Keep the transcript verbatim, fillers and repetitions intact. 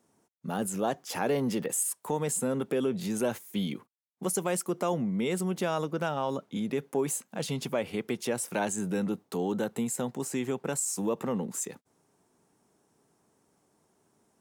まずはチャレンジです。Começando pelo desafio. Você vai escutar o mesmo diálogo da aula e depois a gente vai repetir as frases dando toda a atenção possível para sua pronúncia.